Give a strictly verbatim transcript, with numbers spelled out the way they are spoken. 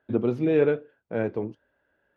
brasileira, é, então